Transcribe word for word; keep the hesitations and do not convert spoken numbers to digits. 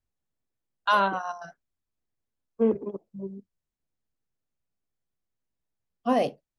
ああ、うんうんうん。はい。